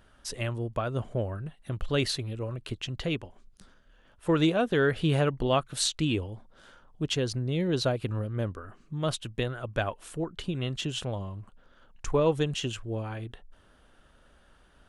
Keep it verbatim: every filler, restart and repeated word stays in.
this anvil by the horn and placing it on a kitchen table. For the other, he had a block of steel, which, as near as I can remember, must have been about fourteen inches long, twelve inches wide,